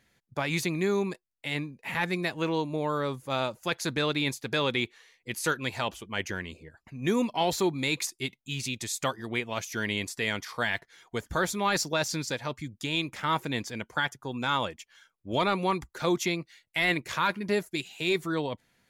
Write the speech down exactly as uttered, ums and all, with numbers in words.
by using Noom and having that little more of uh, flexibility and stability, it certainly helps with my journey here. Noom also makes it easy to start your weight loss journey and stay on track with personalized lessons that help you gain confidence and a practical knowledge, one-on-one coaching, and cognitive behavioral